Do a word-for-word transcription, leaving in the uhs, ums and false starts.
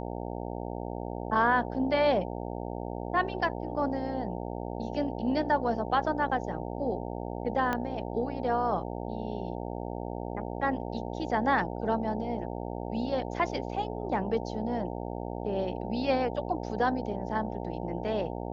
아, 근데 비타민 같은 거는 익은, 익는다고 해서 빠져나가지 않고, 그 다음에 오히려 이 약간 익히잖아. 그러면은 위에, 사실 생 양배추는 이게 위에 조금 부담이 되는 사람들도 있는데,